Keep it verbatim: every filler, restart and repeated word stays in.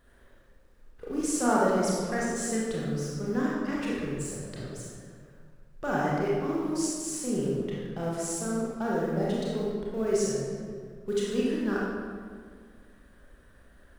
But we saw that his present symptoms were not atropine symptoms, but it almost seemed of some other vegetable poison which we could not